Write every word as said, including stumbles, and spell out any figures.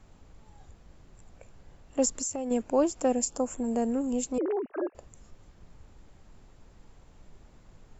расписание поезда ростов на дону нижний новгород